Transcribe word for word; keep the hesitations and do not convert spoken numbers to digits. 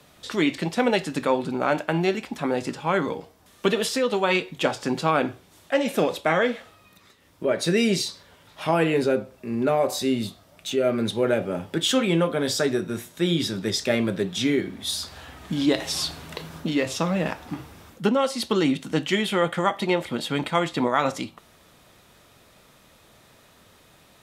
Greed contaminated the Golden Land and nearly contaminated Hyrule, but it was sealed away just in time. Any thoughts, Barry? Right, so these Hylians are Nazis, Germans, whatever, but surely you're not going to say that the thieves of this game are the Jews? Yes. Yes, I am. The Nazis believed that the Jews were a corrupting influence who encouraged immorality.